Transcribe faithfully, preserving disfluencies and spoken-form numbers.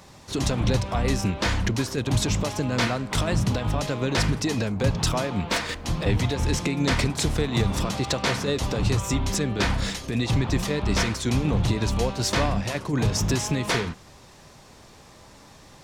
Unterm Glätteisen. Du bist der dümmste Spaß in deinem Landkreis und dein Vater will es mit dir in deinem Bett treiben. Ey, wie das ist, gegen ein Kind zu verlieren, frag dich doch doch selbst, da ich jetzt siebzehn bin. Bin ich mit dir fertig, singst du nur noch, jedes Wort ist wahr. Herkules, Disney-Film.